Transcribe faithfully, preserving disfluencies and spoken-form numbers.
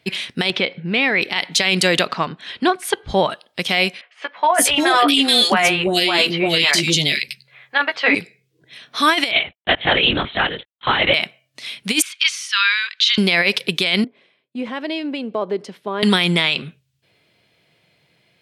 make it mary at jane doe dot com. Not support, okay? Support, support email, email is way, way, way, too, way generic. too generic. Number two, hi there. That's how the email started. Hi there. This is so generic. Again, you haven't even been bothered to find my name.